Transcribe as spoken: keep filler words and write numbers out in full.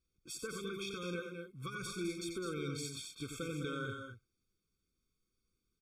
Stefan Lichtsteiner, vastly experienced defender.